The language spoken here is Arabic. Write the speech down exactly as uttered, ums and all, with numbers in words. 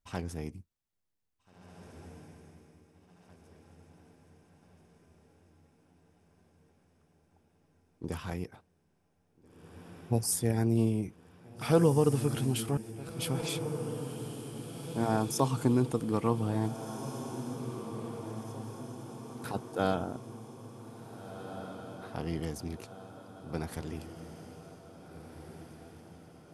حاجة زي دي. دي حقيقة. بس يعني حلوة برضه فكرة مشروع، مش وحشة. يعني أنصحك إن أنت تجربها يعني. حتى حبيبي يا زميلي، ربنا يخليك.